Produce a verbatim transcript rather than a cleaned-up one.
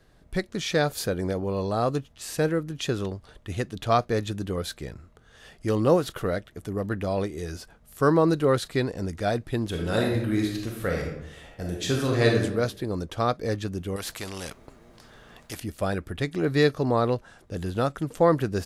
Pick the shaft setting that will allow the center of the chisel to hit the top edge of the door skin. You'll know it's correct if the rubber dolly is firm on the door skin and the guide pins are ninety degrees to the frame, and the chisel head is resting on the top edge of the door skin lip. If you find a particular vehicle model that does not conform to this